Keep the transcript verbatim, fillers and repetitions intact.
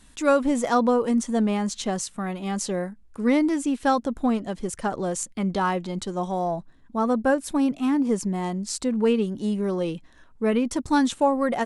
drove his elbow into the man's chest for an answer, grinned as he felt the point of his cutlass, and dived into the hole, while the boatswain and his men stood waiting eagerly, ready to plunge forward